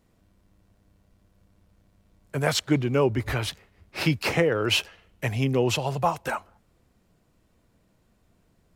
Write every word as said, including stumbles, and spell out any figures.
And that's good to know because he cares and he knows all about them.